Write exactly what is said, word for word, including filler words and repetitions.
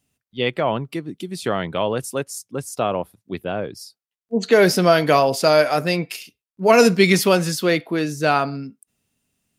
Yeah, go on. Give give us your own goal. Let's let's let's start off with those. Let's go with some own goal. So I think one of the biggest ones this week was um,